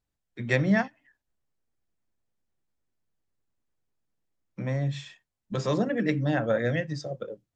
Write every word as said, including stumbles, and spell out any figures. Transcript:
الجميع. ماشي، بس اظن بالاجماع بقى، جميع دي صعبه قوي.